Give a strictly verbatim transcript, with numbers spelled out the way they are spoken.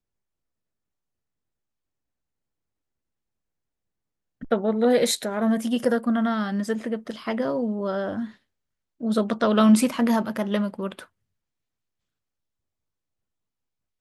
طب والله قشطة، على ما تيجي كده اكون انا نزلت جبت الحاجة و... وظبطتها، ولو نسيت حاجة هبقى اكلمك برضه.